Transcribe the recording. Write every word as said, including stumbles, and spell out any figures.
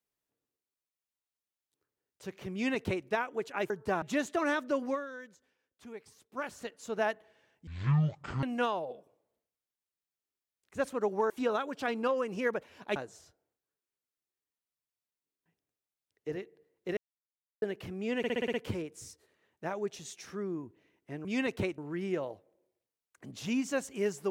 to communicate that which I heard done. Just don't have the words to express it so that you can know. Because that's what a word feels, that which I know and hear, but I does. It, it, it, and it communicates that which is true and communicate real. And Jesus is the